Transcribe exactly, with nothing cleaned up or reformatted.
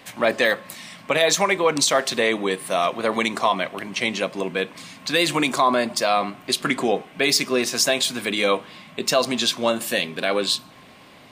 right there. But hey, I just want to go ahead and start today with uh, with our winning comment. We're going to change it up a little bit. Today's winning comment um, is pretty cool. Basically, it says, thanks for the video. It tells me just one thing, that I was